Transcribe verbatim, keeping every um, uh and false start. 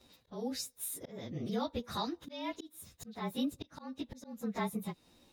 Posts äh, ja, bekannt werden. Zum Teil sind es bekannte Personen, zum Teil sind es